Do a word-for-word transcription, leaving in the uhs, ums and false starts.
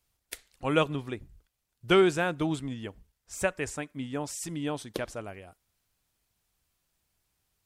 On l'a renouvelé. Deux ans, douze millions. sept et cinq millions, six millions sur le cap salarial.